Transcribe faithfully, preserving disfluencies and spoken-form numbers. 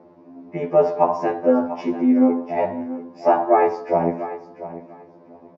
People's Park Center, Chitty Road and Sunrise Drive.